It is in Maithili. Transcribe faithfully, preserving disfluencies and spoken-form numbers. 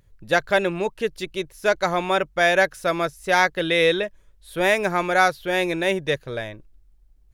जखन मुख्य चिकित्सक हमर पैरक समस्याक लेल स्वयं हमरा स्वयं नहि देखलनि।